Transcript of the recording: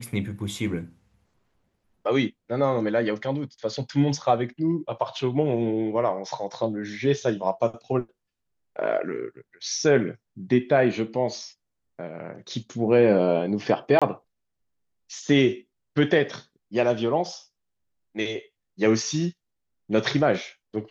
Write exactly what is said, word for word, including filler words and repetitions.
Ce n'est plus possible. Bah oui, non, non, non, mais là, il n'y a aucun doute. De toute façon, tout le monde sera avec nous à partir du moment où on, voilà, on sera en train de le juger, ça, il n'y aura pas de problème. Euh, le, le- le seul détail, je pense, euh, qui pourrait euh, nous faire perdre, c'est peut-être, il y a la violence, mais il y a aussi notre image. Donc,